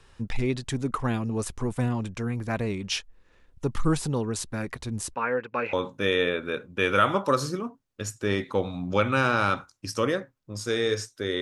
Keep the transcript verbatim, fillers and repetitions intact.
paid to the crown was profound during that age. The personal respect inspired by de, de, de drama, por así decirlo, este, con buena historia. Entonces, este